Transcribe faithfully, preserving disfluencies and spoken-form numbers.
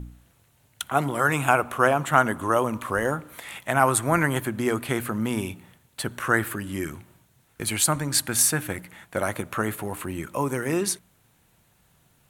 I'm learning how to pray. I'm trying to grow in prayer. And I was wondering if it'd be okay for me to pray for you. Is there something specific that I could pray for for you? Oh, there is?